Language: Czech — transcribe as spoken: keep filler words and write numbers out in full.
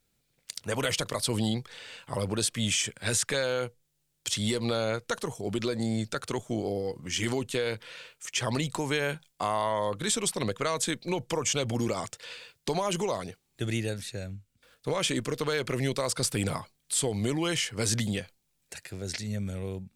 nebude až tak pracovní, ale bude spíš hezké, příjemné, tak trochu o bydlení, tak trochu o životě v Čamlíkově a když se dostaneme k práci, no proč ne, budu rád. Tomáš Goláň. Dobrý den všem. Tomáši, i pro tebe je první otázka stejná. Co miluješ ve Zlíně? Tak ve Zlíně miluji